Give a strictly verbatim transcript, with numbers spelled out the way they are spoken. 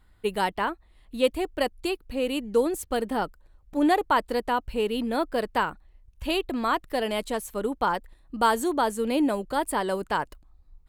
Regatta, येथे प्रत्येक फेरीत दोन स्पर्धक पुनर्पात्रता फेरी न करता थेट मात करण्याच्या स्वरूपात बाजूबाजूने नौका चालवतात.